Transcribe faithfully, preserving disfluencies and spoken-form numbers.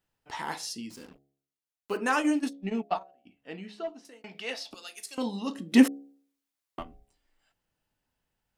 past season. But now you're in this new body, and you still have the same gifts, but like it's gonna look different.